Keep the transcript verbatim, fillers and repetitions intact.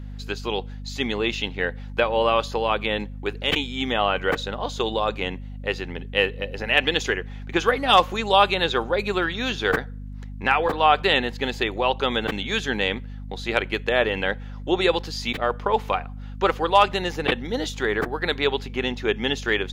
this little simulation here that will allow us to log in with any email address and also log in as, admin, as an administrator. Because right now, if we log in as a regular user, now we're logged in, it's going to say welcome and then the username. We'll see how to get that in there. We'll be able to see our profile. But if we're logged in as an administrator, we're going to be able to get into administrative